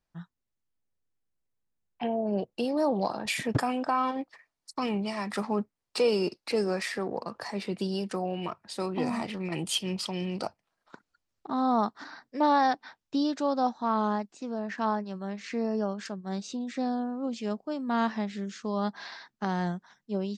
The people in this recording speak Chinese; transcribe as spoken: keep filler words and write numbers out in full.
啊，哦，因为我是刚刚放假之后，这这个是我开学第一周嘛，所以我觉得还哦是蛮轻松的。哦，那第一周的话，基本上你们是有什么新生入学会吗？还是说，嗯、有一